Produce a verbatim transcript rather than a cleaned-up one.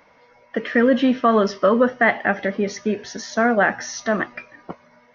The trilogy follows Boba Fett after he escapes the Sarlacc's stomach.